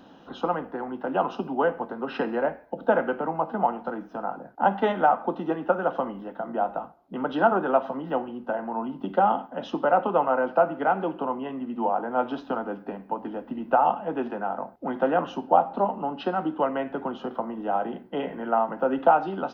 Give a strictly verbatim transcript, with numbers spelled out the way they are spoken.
che solamente un italiano su due, potendo scegliere, opterebbe per un matrimonio tradizionale. Anche la quotidianità della famiglia è cambiata. L'immaginario della famiglia unita e monolitica è superato da una realtà di grande autonomia individuale nella gestione del tempo, delle attività e del denaro. Un italiano su quattro non cena abitualmente con i suoi familiari e, nella metà dei casi, la